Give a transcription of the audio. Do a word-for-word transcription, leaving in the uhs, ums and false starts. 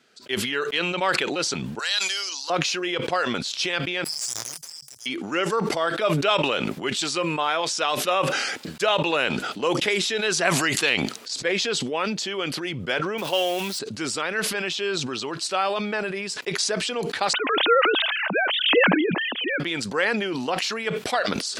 If you're in the market, listen, brand new luxury apartments, champion River Park of Dublin, which is a mile south of Dublin. Location is everything. Spacious one, two, and three bedroom homes, designer finishes, resort-style amenities, exceptional customer Champions brand new luxury apartments.